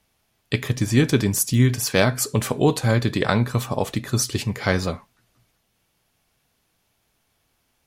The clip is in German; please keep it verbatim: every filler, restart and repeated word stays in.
Er kritisierte den Stil des Werks und verurteilte die Angriffe auf die christlichen Kaiser.